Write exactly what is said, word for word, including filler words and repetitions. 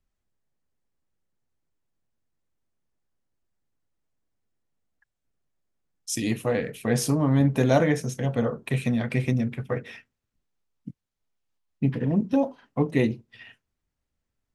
Sí, fue, fue sumamente larga esa saga, pero qué genial, qué genial que fue. Mi pregunta, ok.